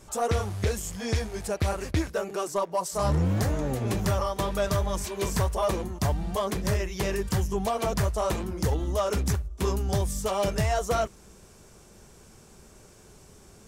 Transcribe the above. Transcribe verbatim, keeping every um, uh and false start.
Tarım gözlüğümü takar birden gaza basar. hmm, Ver ana ben anasını satarım. Aman her yeri toz dumana katarım. Yolları tıklım olsa ne yazar?